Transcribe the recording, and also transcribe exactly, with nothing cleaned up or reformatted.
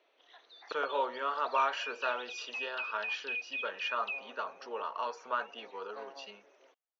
最后，约翰八世在位期间还是基本上抵挡住了奥斯曼帝国的入侵。